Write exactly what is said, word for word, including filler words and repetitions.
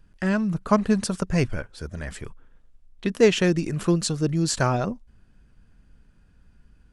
"And the contents of the paper," said the nephew. "Did they show the influence of the new style?"